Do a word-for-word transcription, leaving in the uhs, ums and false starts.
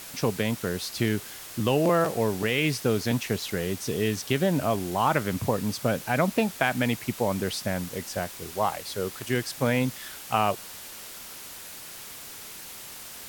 central bankers to lower or raise those interest rates is given a lot of importance, but I don't think that many people understand exactly why. So could you explain uh,